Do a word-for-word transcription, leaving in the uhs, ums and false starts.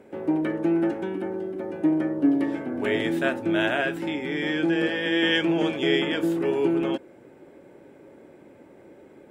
Weithat math hilde mon ye frugno